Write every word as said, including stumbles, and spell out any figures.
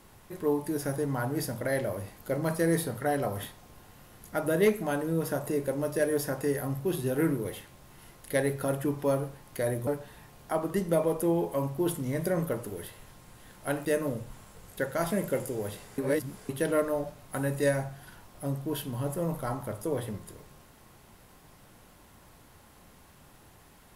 પ્રવૃત્તિઓ સાથે માનવી સંકળાયેલા હોય, કર્મચારીઓ સંકળાયેલા હોય છે. આ દરેક માનવીઓ સાથે, કર્મચારીઓ સાથે અંકુશ જરૂરી હોય છે. ક્યારેક ખર્ચ ઉપર, ક્યારેક આ બધી જ બાબતો અંકુશ નિયંત્રણ કરતું હોય છે અને તેનું ચકાસણી કરતું હોય છે. વિચલનો અને ત્યાં અંકુશ મહત્ત્વનું કામ કરતો હોય છે મિત્રો.